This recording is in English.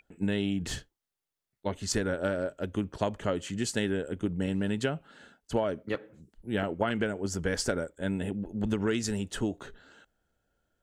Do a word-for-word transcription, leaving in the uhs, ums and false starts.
need, like you said, a, a good club coach. You just need a, a good man manager. That's why, yep. you know, Wayne Bennett was the best at it. And he, the reason he took